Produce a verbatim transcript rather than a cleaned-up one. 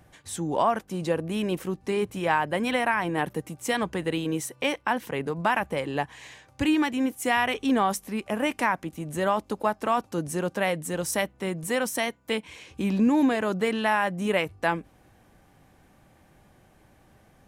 Su orti, giardini, frutteti a Daniele Reinhardt, Tiziano Pedrinis e Alfredo Baratella. Prima di iniziare i nostri recapiti, zero otto quattro otto zero tre zero sette zero sette, il numero della diretta.